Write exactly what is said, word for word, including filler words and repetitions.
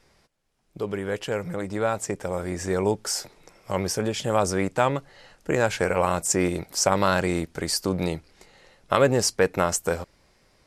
Dobrý večer, milí diváci televízie Lux. Veľmi srdečne vás vítam pri našej relácii v Samárii pri studni. Máme dnes pätnásteho